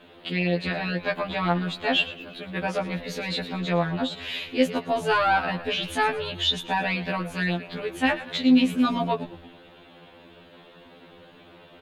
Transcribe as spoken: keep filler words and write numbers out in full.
taką działalność też, wyrazownie wpisuje się w tą działalność. Jest to poza Pyrzycami przy Starej Drodze Trójce, czyli miejsce no,